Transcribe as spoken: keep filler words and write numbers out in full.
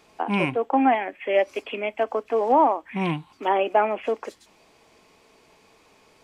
うん、男がそうやって決めたことを、うん、毎晩遅く